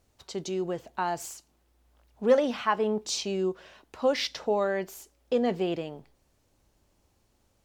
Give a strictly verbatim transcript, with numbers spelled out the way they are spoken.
to do with us really having to push towards innovating